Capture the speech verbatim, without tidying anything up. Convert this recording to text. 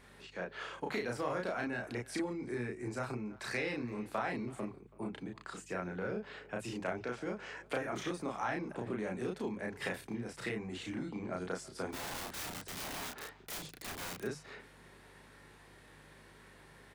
Okay, das war heute eine Lektion äh, in Sachen Tränen und Weinen von und mit Christiane Löll. Herzlichen Dank dafür. Vielleicht am Schluss noch einen populären Irrtum entkräften, dass Tränen nicht lügen, also dass sozusagen ist.